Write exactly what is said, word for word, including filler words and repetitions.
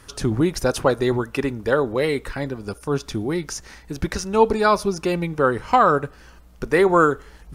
two weeks. That's why they were getting their way kind of the first two weeks, is because nobody else was gaming very hard, but they were